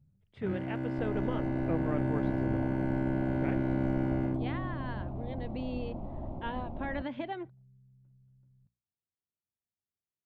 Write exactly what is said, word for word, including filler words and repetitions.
to an episode a month over on Horses in the Hall, right? Yeah, we're going to be uh, part of the Hit 'em